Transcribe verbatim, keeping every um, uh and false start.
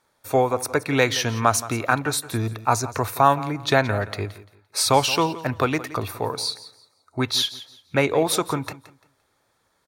for that speculation must be understood as a profoundly generative, social and political force, which may also contain